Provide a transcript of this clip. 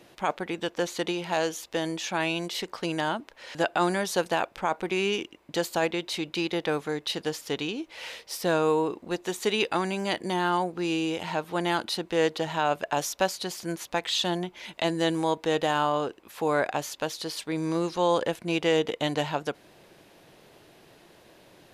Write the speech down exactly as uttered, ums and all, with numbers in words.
property that the city has been trying to clean up. The owners of that property decided to deed it over to the city. So with the city owning it now, we have went out to bid to have asbestos inspection, and then we'll bid out for asbestos removal if needed, and to have the